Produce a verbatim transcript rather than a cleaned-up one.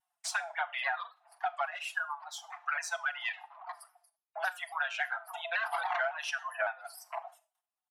Sant Gabriel apareix davant la sorpresa Maria, una figura gegantina encara agenollada.